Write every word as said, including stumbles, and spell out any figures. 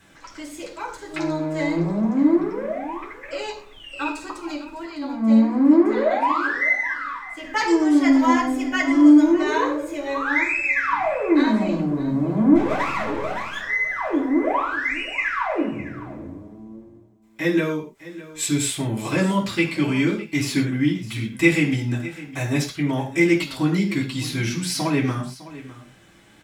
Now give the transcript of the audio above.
que c'est entre ton antenne et entre ton épaule et l'antenne que tu as. C'est pas de gauche à droite, c'est pas de haut en bas, c'est vraiment un rythme. Hello, ce son vraiment très curieux est celui du thérémine, un instrument électronique qui se joue sans les mains.